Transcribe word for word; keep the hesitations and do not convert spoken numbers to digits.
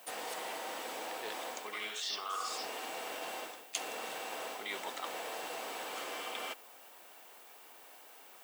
保留します。保留ボタン。